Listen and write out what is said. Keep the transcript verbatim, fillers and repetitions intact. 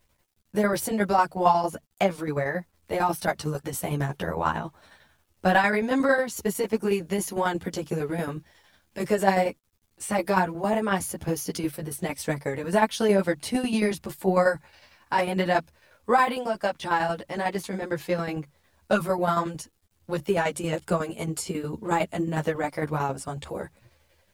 There were cinder block walls everywhere. They all start to look the same after a while. But I remember specifically this one particular room because I said, God, what am I supposed to do for this next record? It was actually over two years before I ended up writing Look Up Child, and I just remember feeling overwhelmed with the idea of going in to write another record while I was on tour.